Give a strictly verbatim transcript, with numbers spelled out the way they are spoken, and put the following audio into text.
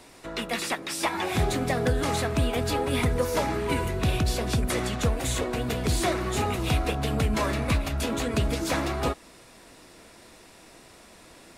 一道想象，成长的路上必然经历很多风雨，相信自己终有属于你的胜局，别因为磨难停住你的脚步。